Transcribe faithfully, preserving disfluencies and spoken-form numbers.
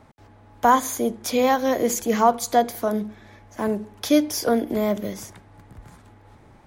Basseterre ist die Hauptstadt von Sankt Kitts und Nevis.